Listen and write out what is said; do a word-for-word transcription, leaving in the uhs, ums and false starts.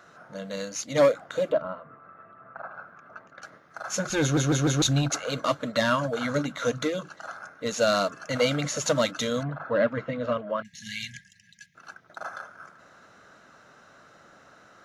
And is, you know, it could, um, since there's was, was, was need to aim up and down, what you really could do is uh, an aiming system like Doom, where everything is on one plane.